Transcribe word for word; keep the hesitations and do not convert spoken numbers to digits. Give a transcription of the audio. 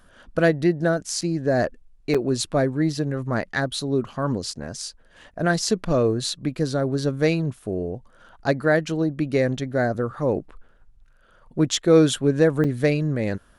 but I did not see that it was by reason of my absolute harmlessness, and I suppose, because I was a vain fool, I gradually began to gather hope, which goes with every vain man.